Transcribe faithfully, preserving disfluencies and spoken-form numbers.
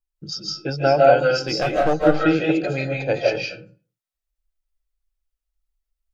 This is now known as the ethnography of communication.